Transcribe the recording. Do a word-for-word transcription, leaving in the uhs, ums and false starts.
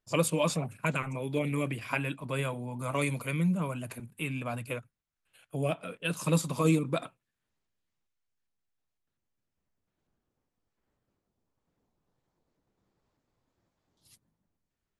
خلاص هو اصلا حاد عن موضوع ان هو بيحلل قضايا وجرايم وكلام من ده، ولا كان ايه اللي بعد كده؟ هو خلاص اتغير بقى.